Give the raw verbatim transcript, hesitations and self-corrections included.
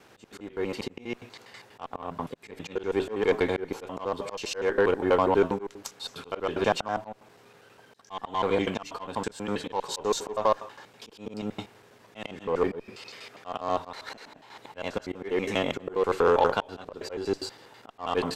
very T V. Um, if you enjoyed the video, go ahead and give a thumbs up, share what we are going to do, subscribe to the channel. Um, we have come to news also for Keen and Android. Uh, and it's going to be very handy for all kinds of devices. Um,